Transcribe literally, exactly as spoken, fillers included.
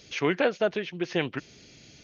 Schulter ist natürlich ein bisschen blöd.